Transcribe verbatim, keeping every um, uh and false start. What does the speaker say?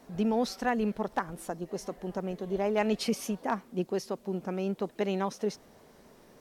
Dimostra l'importanza di questo appuntamento, direi la necessità di questo appuntamento per i nostri